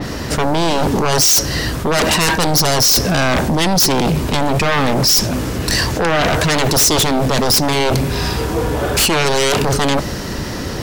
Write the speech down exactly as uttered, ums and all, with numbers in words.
for me was what happens as uh, whimsy in the drawings, or a kind of decision that is made purely within a